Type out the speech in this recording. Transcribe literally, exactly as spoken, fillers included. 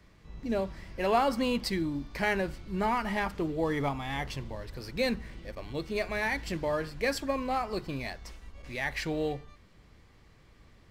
You know, it allows me to kind of not have to worry about my action bars, because again, if I'm looking at my action bars, guess what I'm not looking at? The actual